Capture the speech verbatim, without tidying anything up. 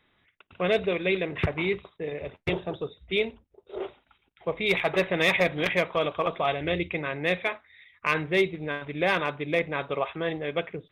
ونبدأ الليلة من حديث ألفين وخمسة وستين. وفيه حدثنا يحيى بن يحيى قال قرأت على مالك عن نافع عن زيد بن عبد الله عن عبد الله بن عبد الرحمن بن أبي بكر